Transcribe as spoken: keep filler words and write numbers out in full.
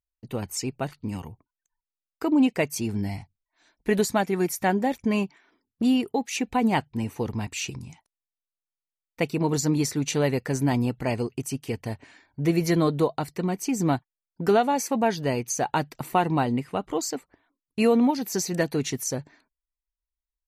ситуации партнеру. Коммуникативная. Предусматривает стандартные и общепонятные формы общения. Таким образом, если у человека знание правил этикета доведено до автоматизма, голова освобождается от формальных вопросов, и он может сосредоточиться